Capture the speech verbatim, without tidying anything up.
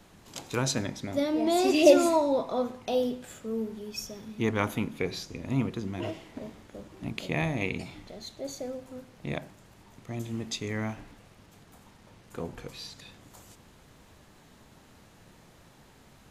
Did I say next month? The yes, middle of April, you said. Yeah, but I think first. Yeah. Anyway, it doesn't matter. Okay. Just for silver. Yeah. Brandon Matera, Gold Coast.